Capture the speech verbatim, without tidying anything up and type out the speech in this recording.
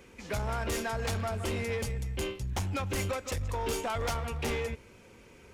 Gone in a limousine. No figure check out a ranking.